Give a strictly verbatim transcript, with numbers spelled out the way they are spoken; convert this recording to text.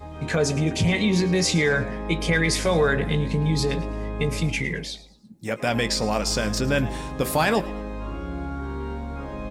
because if you can't use it this year, it carries forward and you can use it in future years. Yep, that makes a lot of sense. And then the final